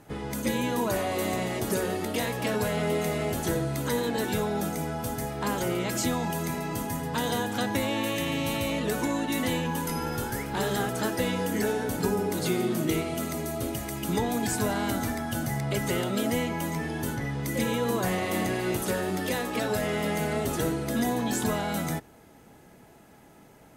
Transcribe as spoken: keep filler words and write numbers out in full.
Pirouette, cacahuète, un avion à réaction, à rattraper le bout du nez, à rattraper le bout du nez. Mon histoire est terminée. Pirouette, cacahuète, mon histoire